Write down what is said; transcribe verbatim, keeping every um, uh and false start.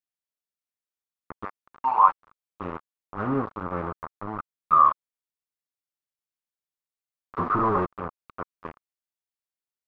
何をすればいいのか分かんないから、プロの意見を使って